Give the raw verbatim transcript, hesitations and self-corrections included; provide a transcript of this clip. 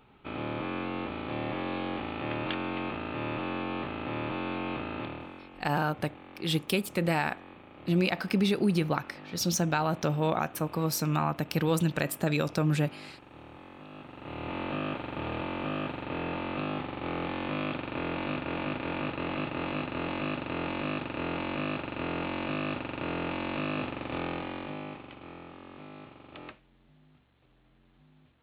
Uh, tak, že keď teda, že mi ako keby, že ujde vlak, že som sa bála toho a celkovo som mala také rôzne predstavy o tom, že